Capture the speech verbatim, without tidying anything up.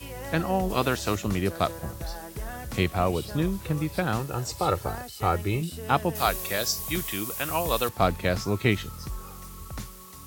and all other social media platforms. Hey Pal, What's New can be found on Spotify, Podbean, Apple Podcasts, YouTube, and all other podcast locations.